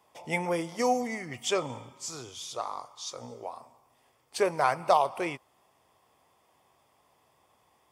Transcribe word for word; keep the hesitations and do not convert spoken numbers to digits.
因为忧郁症自杀身亡。这难道对